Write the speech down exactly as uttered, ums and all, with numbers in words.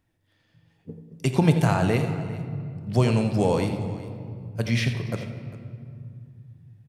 E come tale, vuoi o non vuoi, agisce